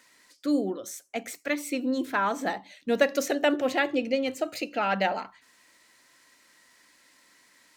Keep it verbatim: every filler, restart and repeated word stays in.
Stůl z expresivní fáze. No tak to jsem tam pořád někde něco přikládala.